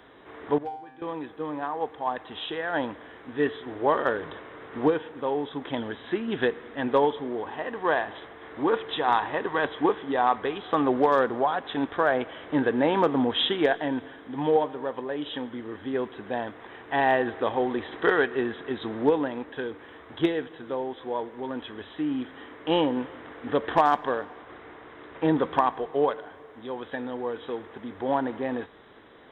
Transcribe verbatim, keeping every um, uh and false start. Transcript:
But what we're doing is doing our part to sharing this word with those who can receive it and those who will headrest with Jah, headrest with Yah, based on the word, watch and pray in the name of the Moshiach, and the more of the revelation will be revealed to them as the Holy Spirit is, is willing to give to those who are willing to receive in the proper in the proper order. You understand, in other words, so to be born again is